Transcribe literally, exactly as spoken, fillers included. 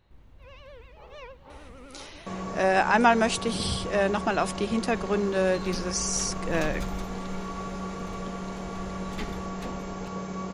Äh, einmal möchte ich äh, nochmal auf die Hintergründe dieses äh,